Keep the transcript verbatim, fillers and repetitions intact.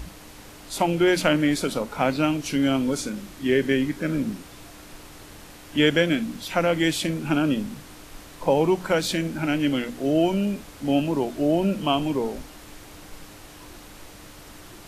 성도의 삶에 있어서 가장 중요한 것은 예배이기 때문입니다. 예배는 살아계신 하나님, 거룩하신 하나님을 온 몸으로, 온 마음으로